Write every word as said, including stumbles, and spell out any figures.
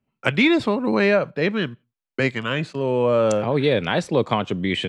Adidas on the way up. They've been making nice little. Uh, oh yeah, nice little contribution.